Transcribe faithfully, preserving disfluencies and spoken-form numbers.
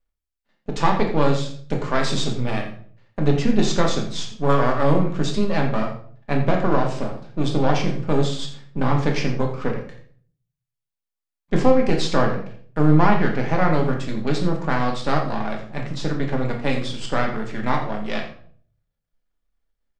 The topic was the crisis of men, and the two discussants were our own Christine Emba and Becca Rothfeld, who's the Washington Post's nonfiction book critic. Before we get started, a reminder to head on over to wisdom of crowds dot live and consider becoming a paying subscriber if you're not one yet.